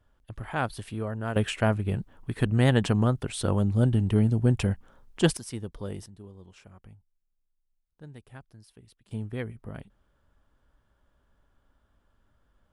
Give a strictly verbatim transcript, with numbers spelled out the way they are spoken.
And perhaps if you are not extravagant, we could manage a month or so in London during the winter, just to see the plays and do a little shopping." Then the captain's face became very bright.